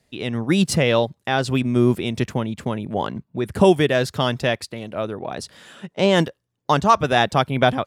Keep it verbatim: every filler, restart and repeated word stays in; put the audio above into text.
in retail as we move into twenty twenty-one, with COVID as context and otherwise. And on top of that, talking about how